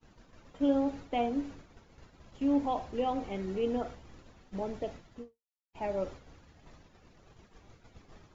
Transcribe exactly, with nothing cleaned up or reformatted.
Cleo Thang, Chew Hock Leong and Leonard Montague Harrod.